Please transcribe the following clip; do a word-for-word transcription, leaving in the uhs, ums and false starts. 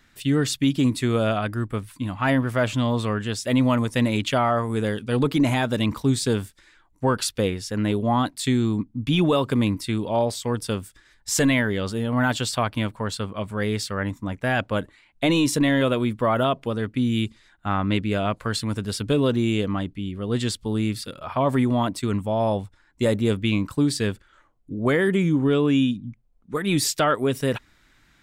If you are speaking to a, a group of, you know, hiring professionals or just anyone within H R who they're, they're looking to have that inclusive workspace and they want to be welcoming to all sorts of scenarios. And we're not just talking, of course, of, of race or anything like that, but any scenario that we've brought up, whether it be uh, maybe a person with a disability, it might be religious beliefs, however you want to involve the idea of being inclusive, where do you really, where do you start with it?